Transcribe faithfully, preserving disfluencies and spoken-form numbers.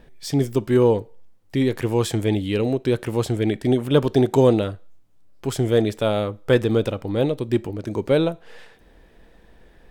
συνειδητοποιώ τι ακριβώς συμβαίνει γύρω μου, τι ακριβώς συμβαίνει. Την, βλέπω την εικόνα που συμβαίνει στα πέντε μέτρα από μένα, τον τύπο με την κοπέλα.